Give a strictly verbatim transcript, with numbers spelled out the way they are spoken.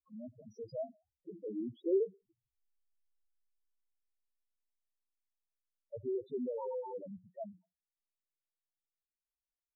como es francesa, que se dice, así decirlo la mexicana.